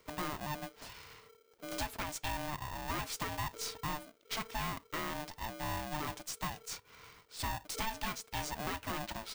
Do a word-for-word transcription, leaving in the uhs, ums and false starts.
uh, difference in life standards of Czechia and uh, the United States. So today's guest is Michael Andrews.